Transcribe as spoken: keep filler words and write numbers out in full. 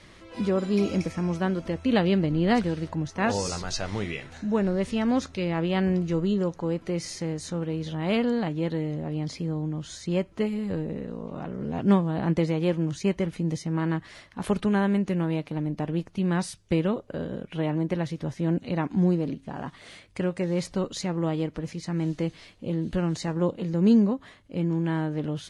Jordi, empezamos dándote a ti la bienvenida. Jordi, ¿cómo estás? Hola, Masha, muy bien. Bueno, decíamos que habían llovido cohetes eh, sobre Israel. Ayer eh, habían sido unos siete, eh, o a, no, antes de ayer unos siete, el fin de semana. Afortunadamente no había que lamentar víctimas, pero eh, realmente la situación era muy delicada. Creo que de esto se habló ayer precisamente, el, perdón, se habló el domingo en uno de los